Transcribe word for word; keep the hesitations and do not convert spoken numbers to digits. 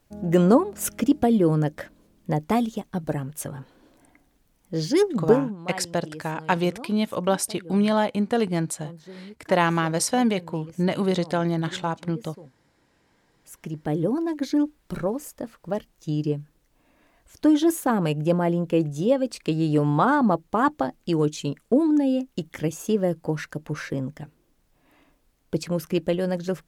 Гном-скриполенок. Наталья Abramcová. Taková expertka a vědkyně v oblasti umělé inteligence, která má ve svém věku neuvěřitelně našlápnuto. Скриполенок жил просто в квартире. В той же самой, где маленькая девочка, ее мама, папа и очень умная и красивая кошка Пушинка. Почему Скриполенок жил в